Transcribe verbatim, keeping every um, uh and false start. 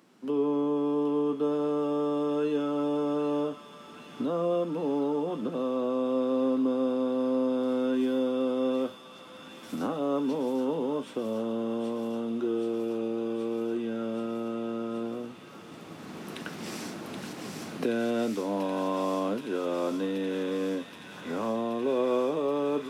Buddhaya Namo Dhammaya Namo Sanghaya Tendon Jani Yala